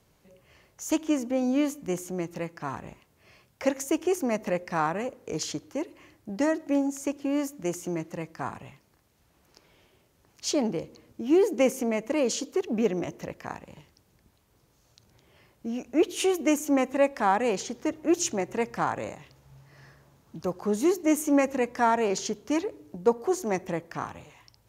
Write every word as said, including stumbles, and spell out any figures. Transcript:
sekiz bin yüz desimetre kare. kırk sekiz metrekare eşittir dört bin sekiz yüz desimetre kare. Şimdi yüz desimetre eşittir bir metrekare. üç yüz desimetre kare eşittir üç metrekareye. dokuz yüz desimetre kare eşittir dokuz metrekareye.